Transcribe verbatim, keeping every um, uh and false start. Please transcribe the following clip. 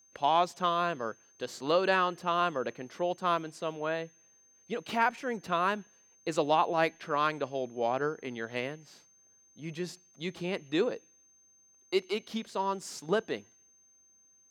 pause time or to slow down time or to control time in some way. You know, capturing time is a lot like trying to hold water in your hands. You just, you can't do it. It, it keeps on slipping.